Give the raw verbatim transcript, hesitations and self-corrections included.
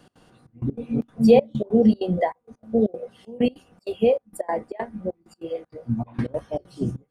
jye ururinda u buri gihe nzajya mu rugendo